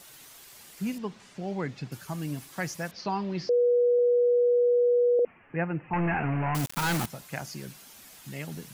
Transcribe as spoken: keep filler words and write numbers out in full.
We look forward to the coming of Christ. That song we we haven't sung that in a long time. I thought Cassie had nailed it.